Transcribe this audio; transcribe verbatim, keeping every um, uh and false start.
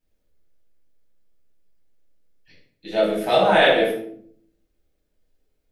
Já ouvi falar, é bem